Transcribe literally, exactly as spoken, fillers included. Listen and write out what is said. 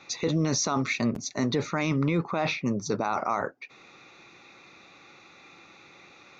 hidden assumptions and to frame new questions about art.